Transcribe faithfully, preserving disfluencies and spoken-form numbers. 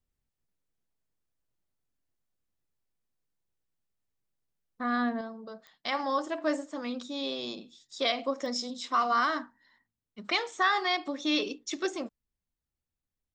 Caramba. É uma outra coisa também que, que é importante a gente falar, é pensar, né? Porque, tipo assim,